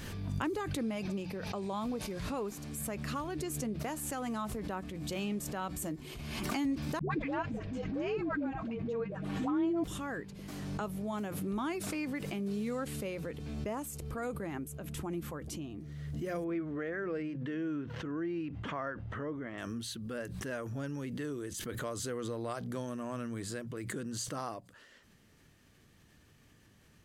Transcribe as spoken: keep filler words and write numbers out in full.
I'm Doctor Meg Meeker, along with your host, psychologist and best-selling author Doctor James Dobson. And Doctor Dobson, today we're going to enjoy the final part of one of my favorite and your favorite best programs of twenty fourteen. Yeah, we rarely do three-part programs, but uh, when we do, it's because there was a lot going on and we simply couldn't stop.